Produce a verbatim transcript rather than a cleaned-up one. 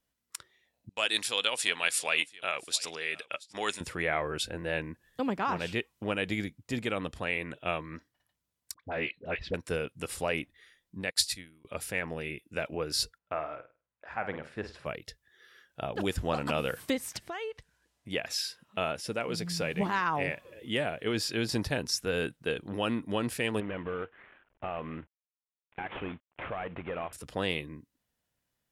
But in Philadelphia, my flight uh, was delayed uh, more than three hours, and then oh my gosh, when I did when I did did get on the plane, um, I I spent the the flight next to a family that was uh, having a fist fight uh, with one another. Fist fight? Yes. Uh, so that was exciting. Wow. And, yeah, it was it was intense. The the one one family member um, actually tried to get off the plane